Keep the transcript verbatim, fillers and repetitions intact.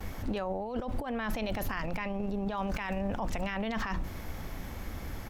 เดี๋ยวรบกวนมาเซ็นเอกสารกันยินยอมกันออกจากงานด้วยนะคะ